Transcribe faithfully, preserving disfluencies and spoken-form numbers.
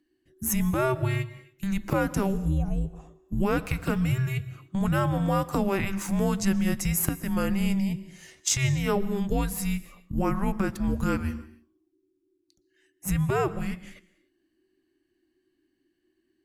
Zimbabwe ilipata uhuru wake kamili mnamo mwaka wa elfu moja mia tisa themanini chini ya uongozi wa Robert Mugabe. Zimbabwe